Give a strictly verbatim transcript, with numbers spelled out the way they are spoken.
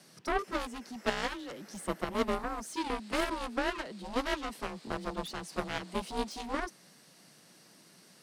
Tant pour les équipages qui cette année verront aussi les derniers vols du Mirage F un. L'avion de chasse fera définitivement